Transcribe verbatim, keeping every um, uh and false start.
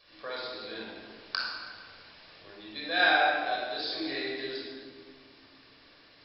presses it in. When you do that, that disengages